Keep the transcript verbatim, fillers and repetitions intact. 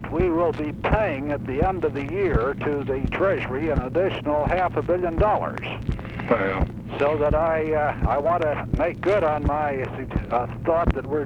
We will be paying at the end of the year to the Treasury an additional half a billion dollars. Well. So that I uh, I want to make good on my uh, thought that we're